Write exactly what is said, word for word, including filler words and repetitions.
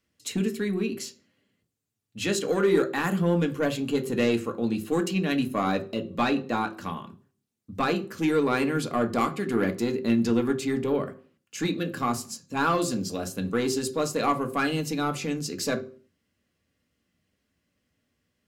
two to three weeks. Just order your at-home impression kit today for only fourteen ninety-five at Byte dot com. Byte clear liners are doctor-directed and delivered to your door. Treatment costs thousands less than braces, plus they offer financing options, except